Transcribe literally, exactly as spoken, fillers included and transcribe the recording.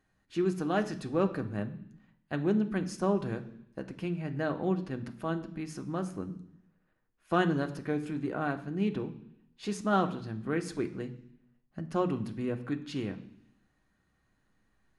She was delighted to welcome him, and when the prince told her that the king had now ordered him to find a piece of muslin fine enough to go through the eye of a needle, she smiled at him very sweetly and told him to be of good cheer.